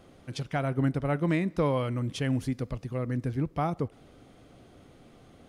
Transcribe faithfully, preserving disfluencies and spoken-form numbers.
cercare argomento per argomento, non c'è un sito particolarmente sviluppato.